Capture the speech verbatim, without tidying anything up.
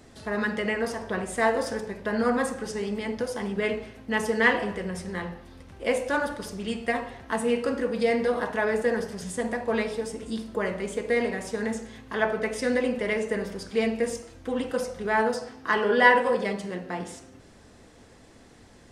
para mantenernos actualizados respecto a normas y procedimientos a nivel nacional e internacional. Esto nos posibilita a seguir contribuyendo a través de nuestros sesenta colegios y cuarenta y siete delegaciones a la protección del interés de nuestros clientes públicos y privados a lo largo y ancho del país.